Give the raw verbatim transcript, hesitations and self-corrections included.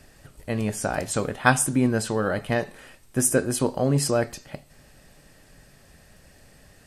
any aside. So it has to be in this order. I can't, this, this will only select